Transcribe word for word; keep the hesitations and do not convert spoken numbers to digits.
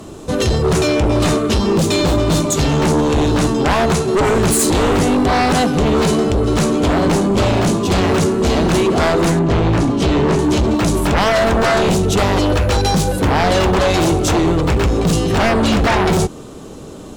Sitting on a hill, one named Jack and the other named Jill. Fly away, Jack, fly away, Jill, come back.